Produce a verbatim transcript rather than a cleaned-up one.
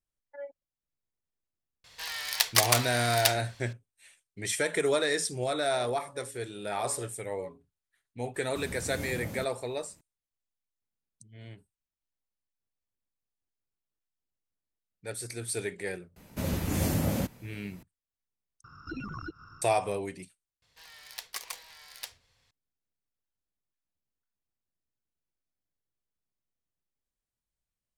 ما هو انا مش فاكر ولا اسم ولا واحدة في العصر الفرعوني. ممكن اقول لك اسامي رجالة وخلص. مم. لبست لبس الرجالة. امم صعبة أوي دي.